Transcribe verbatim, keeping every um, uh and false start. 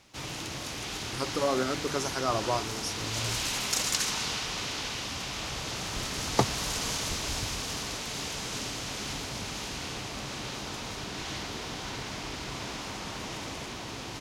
بيحطوا اه بيحطوا كذا حاجة على بعض مثلا.